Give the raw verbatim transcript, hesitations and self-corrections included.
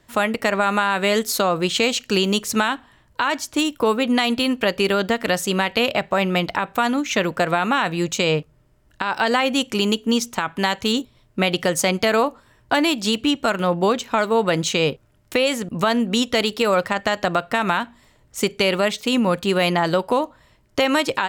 Fund કરવામાં આવેલ સો વિશેષ ક્લિનિક્સમાં આજથી કોવિડ નાઇન્ટીન પ્રતિરોધક રસી માટે એપોઇન્ટમેન્ટ આપવાનું શરૂ કરવામાં આવ્યું છે. આ અલાયદી ક્લિનિકની સ્થાપનાથી મેડિકલ સેન્ટરો અને જીપી પરનો બોજ હળવો બનશે. ફેઝ વન બી તરીકે ઓળખાતા તબક્કામાં સિત્તેર વર્ષથી મોટી વયના લોકો તેમજ